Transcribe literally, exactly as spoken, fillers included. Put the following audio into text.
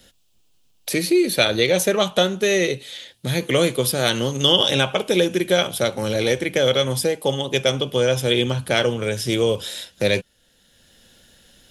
Sí, sí, o sea, llega a ser bastante más ecológico, o sea, no, no, en la parte eléctrica, o sea, con la eléctrica de verdad no sé cómo que tanto podrá salir más caro un recibo de electricidad.